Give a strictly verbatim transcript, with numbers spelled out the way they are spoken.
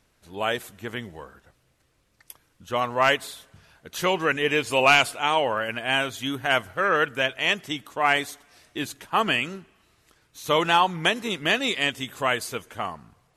the life-giving Word. John writes, "Children, it is the last hour, and as you have heard that Antichrist is coming, so now many, many Antichrists have come.